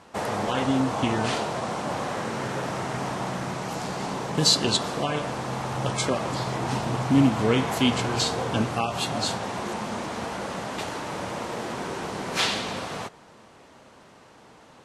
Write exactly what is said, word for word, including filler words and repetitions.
The lighting here. This is quite a truck with many great features and options.